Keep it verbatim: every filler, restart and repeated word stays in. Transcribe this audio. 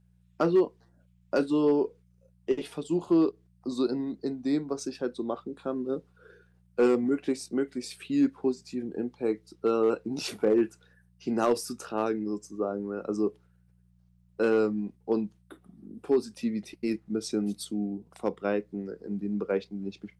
Also, also ich versuche so in, in dem, was ich halt so machen kann, ne, äh, möglichst, möglichst viel positiven Impact äh, in die Welt hinauszutragen, sozusagen. Ne? Also ähm, und Positivität ein bisschen zu verbreiten in den Bereichen, in denen ich mich